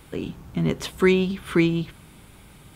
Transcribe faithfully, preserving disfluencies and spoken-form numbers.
And it's free, free,